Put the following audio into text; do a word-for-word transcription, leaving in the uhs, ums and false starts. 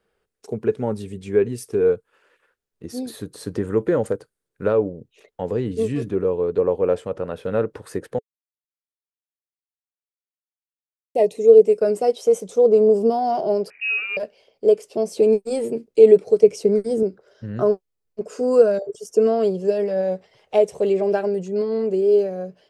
complètement individualistes euh, et se, Mmh. se- se développer en fait. Là où en vrai ils Mmh usent mh. de leur, de leurs relations internationales pour s'expandre. Ça a toujours été comme ça, tu sais, c'est toujours des mouvements entre, heu, l'expansionnisme et le protectionnisme. Mhm. Un coup, heu, justement, ils veulent, heu, être les gendarmes du monde et heu